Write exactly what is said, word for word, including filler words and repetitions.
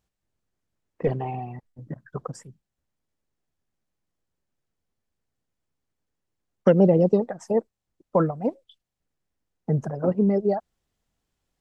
Tiene, creo que sí. Pues mira, ella tiene que hacer por lo menos entre dos y media